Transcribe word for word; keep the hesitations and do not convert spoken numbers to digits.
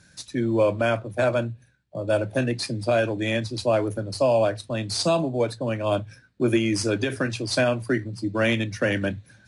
to uh, Map of Heaven. Uh, that appendix entitled The Answers Lie Within Us All. I explained some of what's going on with these uh, differential sound frequency brain entrainment